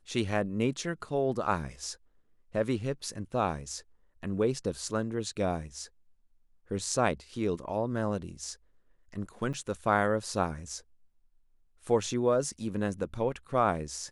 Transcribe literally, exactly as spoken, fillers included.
She had nature-cold eyes, heavy hips and thighs, and waist of slenderest guise. Her sight healed all maladies, and quenched the fire of sighs. For she was, even as the poet cries,